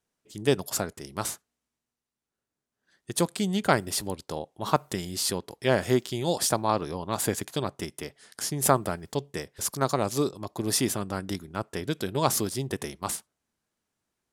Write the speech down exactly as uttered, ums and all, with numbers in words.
近で残されています。直近にかいで絞ると はってんいち 勝とやや平均を下回るような成績となっていて、新三段にとって少なからず苦しい三段リーグになっているというのが数字に出ています。